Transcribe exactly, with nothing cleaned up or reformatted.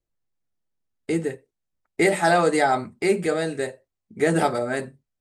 ايه ده؟ ايه الحلاوه دي يا عم؟ ايه الجمال ده؟ جدع بامان.